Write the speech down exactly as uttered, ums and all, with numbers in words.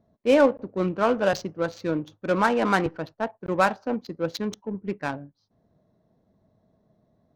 Té autocontrol de les situacions, però mai ha manifestat trobar-se en situacions complicades.